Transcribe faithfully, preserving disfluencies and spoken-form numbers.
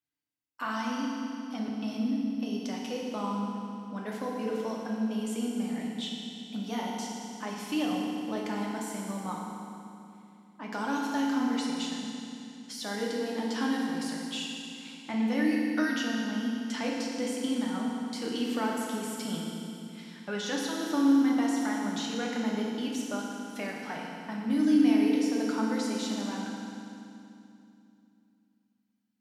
I am in a decade long, wonderful, beautiful, amazing marriage, and yet I feel like I am a single mom. I got off that conversation, started doing a ton of research, and very urgently typed this email to Eve Rodsky's team. I was just on the phone with my best friend when she recommended Eve's book, Fair Play. I'm newly married, so the conversation around